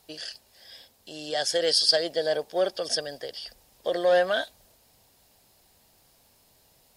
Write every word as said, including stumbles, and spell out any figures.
y hacer eso, salir del aeropuerto al cementerio. Por lo demás,